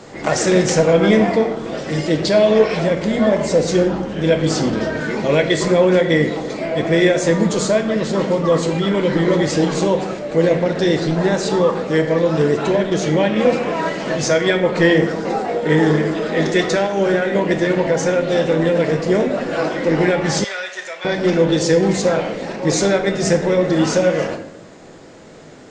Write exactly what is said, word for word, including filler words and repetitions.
Hacer el cerramiento, el techado y la climatización de la piscina. La verdad que es una obra que es pedida hace muchos años. Nosotros cuando asumimos lo primero que se hizo fue la parte de gimnasio, de, perdón, de vestuarios y baños, y sabíamos que el, el techado es algo que tenemos que hacer antes de terminar la gestión, porque una piscina de este tamaño lo que se usa, que solamente se puede utilizar